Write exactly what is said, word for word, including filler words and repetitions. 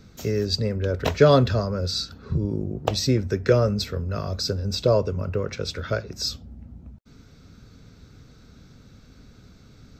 is named after John Thomas, who received the guns from Knox and installed them on Dorchester Heights.